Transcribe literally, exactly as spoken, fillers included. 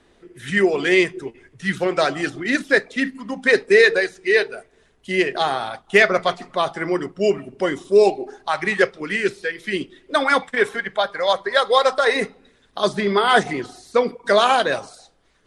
violento de vandalismo. Isso é típico do P T, da esquerda, que ah, quebra patrimônio público, põe fogo, agride a polícia, enfim. Não é o perfil de patriota. E agora está aí. As imagens são claras.